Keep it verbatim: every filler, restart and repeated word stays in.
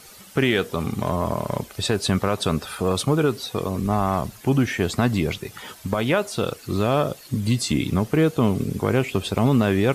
при этом пятьдесят семь процентов смотрят на будущее с надеждой, боятся за детей, но при этом говорят, что все равно, наверное,